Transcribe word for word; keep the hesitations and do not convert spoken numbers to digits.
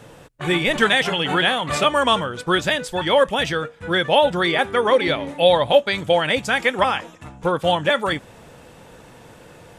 The internationally renowned Summer Mummers presents for your pleasure Ribaldry at the Rodeo, or Hoping for an eight-second Ride, performed every